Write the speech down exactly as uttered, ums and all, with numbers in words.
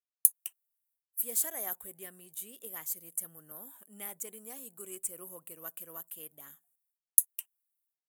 Biacara ya kwendia minji igacĩrĩte mũno na Njeri nĩahingũrĩte rũhonge rwake rwa kenda.